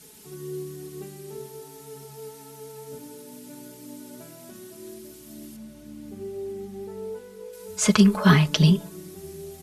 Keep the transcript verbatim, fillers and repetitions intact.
Sitting quietly,